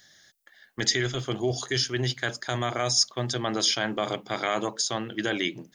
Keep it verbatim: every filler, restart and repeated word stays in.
Mit Hilfe von Hochgeschwindigkeitskameras konnte man das scheinbare Paradoxon widerlegen.